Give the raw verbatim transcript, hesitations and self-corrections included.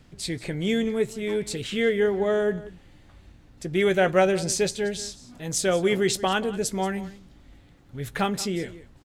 to commune with you, to hear your word, to be with our brothers and sisters. And so we've responded this morning. We've come to you.